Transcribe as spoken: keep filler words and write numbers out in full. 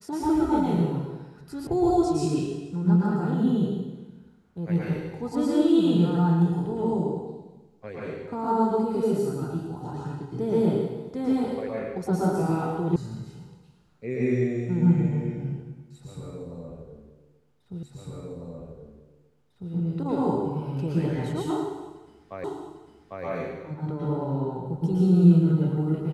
最初のね、普通ポーチの中に、えっと、小銭入れがにこと、はい、カードケースがいっこ入ってて、で、はい、お札が取り出したんですよ。えー、うん。それ、それと、携帯でしょ。はい。はい。あと、お気に入りのボールペン。